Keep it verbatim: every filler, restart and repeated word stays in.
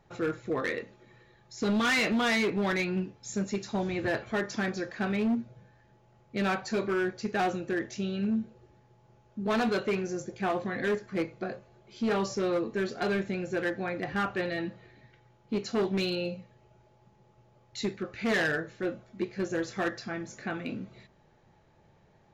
for it. So my my warning, since he told me that hard times are coming in October two thousand thirteen, one of the things is the California earthquake, but he also, there's other things that are going to happen, and he told me to prepare for, because there's hard times coming.